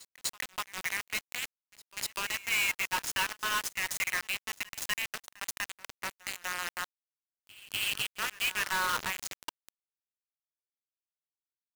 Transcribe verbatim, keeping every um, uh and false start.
porque como realmente pues pone de, de las armas, de las herramientas necesarias no están en nada y, y no llegan a, a ese